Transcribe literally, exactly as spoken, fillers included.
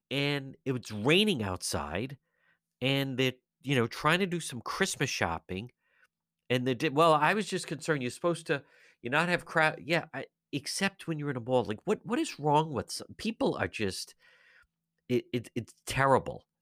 and it was raining outside, and they're, you know, trying to do some Christmas shopping. And they did, well, I was just concerned. You're supposed to, you not have crowd. Yeah, I, except when you're in a mall. Like, what, what is wrong with some people? Are just, it, it, it's terrible.